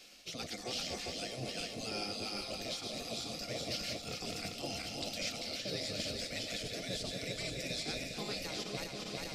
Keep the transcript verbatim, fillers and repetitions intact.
La carrossa, la roda, la que és el tractor, tot això, això és interessant.